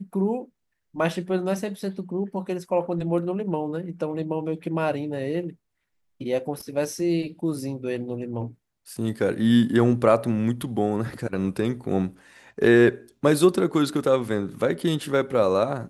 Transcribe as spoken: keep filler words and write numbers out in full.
cru, mas tipo, ele não é cem por cento cru porque eles colocam de molho no limão, né? Então o limão meio que marina ele e é como se estivesse cozindo ele no limão. Sim, cara. E é um prato muito bom, né, cara? Não tem como. É, mas outra coisa que eu tava vendo, vai que a gente vai pra lá